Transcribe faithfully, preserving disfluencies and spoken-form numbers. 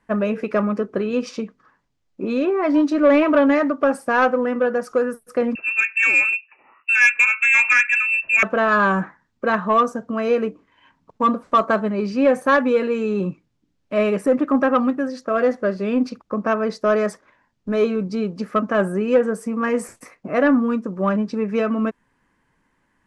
também fica muito triste. E a gente lembra, né, do passado, lembra das coisas que a gente ia para para a roça com ele quando faltava energia, sabe? Ele é, sempre contava muitas histórias para gente, contava histórias meio de, de fantasias, assim, mas era muito bom. A gente vivia momentos